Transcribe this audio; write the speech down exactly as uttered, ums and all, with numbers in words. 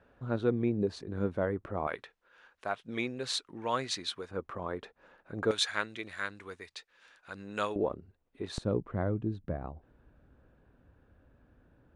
has a meanness in her very pride. That meanness rises with her pride and goes hand in hand with it, and no one is so proud as Belle.